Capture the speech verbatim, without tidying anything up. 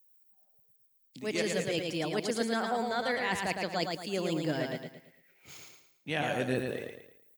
Which yeah, is a big deal, which is a whole other aspect of like feeling good. Yeah, it, it,